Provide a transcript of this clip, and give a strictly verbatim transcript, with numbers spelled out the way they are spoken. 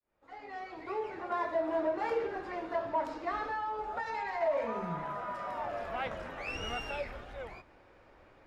één-één doelpunt gemaakt met nummer negenentwintig, Marciano Meijer. Vijf, nummer vijf.